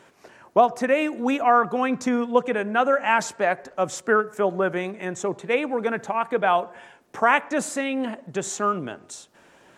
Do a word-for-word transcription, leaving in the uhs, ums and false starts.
Well, today we are going to look at another aspect of Spirit-filled living, and so today we're going to talk about practicing discernment.